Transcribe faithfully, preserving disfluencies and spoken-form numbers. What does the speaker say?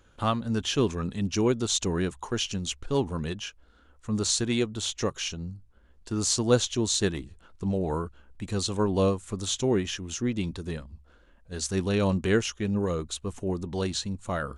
Tom and the children enjoyed the story of Christian's pilgrimage from the city of destruction to the celestial city the more because of her love for the story she was reading to them as they lay on bearskin rugs before the blazing fire.